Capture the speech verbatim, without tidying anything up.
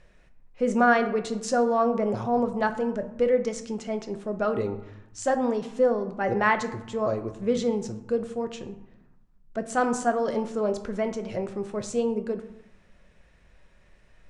His mind, which had so long been the home of nothing but bitter discontent and foreboding, suddenly filled by the magic of joy with visions of good fortune. But some subtle influence prevented him from foreseeing the good